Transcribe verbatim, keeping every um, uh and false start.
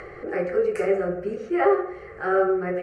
I told you guys I'll be here. Um, my